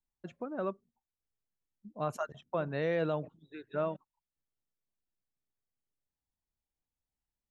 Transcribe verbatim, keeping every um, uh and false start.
De panela. Um assado de panela, um cozidão.